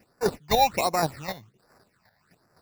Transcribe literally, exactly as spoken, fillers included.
Ist doof, aber ja.